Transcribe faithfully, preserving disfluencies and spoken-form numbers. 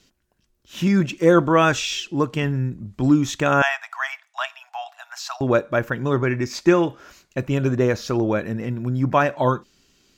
huge airbrush looking blue sky, the great lightning bolt, and the silhouette by Frank Miller, but it is still, at the end of the day, a silhouette. And, and when you buy art,